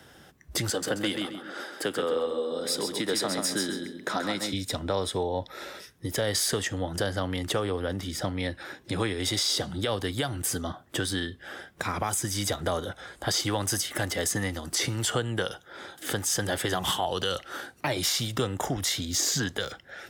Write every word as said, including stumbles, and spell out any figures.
精神分裂、啊。这个是我记得上一次卡内基讲到说，你在社群网站上面、交友软体上面，你会有一些想要的样子吗？就是卡巴斯基讲到的，他希望自己看起来是那种青春的、身材非常好的、艾希顿库奇式的